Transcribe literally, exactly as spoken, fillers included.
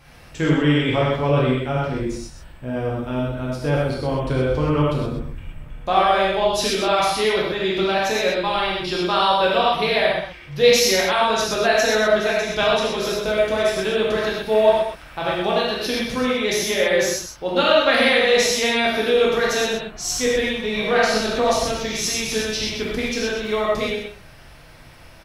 two really high quality athletes, um, and, and Steph is going to put it up to them. Bahrain won two last year with Mimi Belletti and Maïm Jamal. They're not here this year. Alice Belletti, representing Belgium, was in third place. Fionnuala Britton fourth, having won it the two previous years. Well, none of them are here this year. Fionnuala Britton skipping the rest of the cross-country season. She competed at the European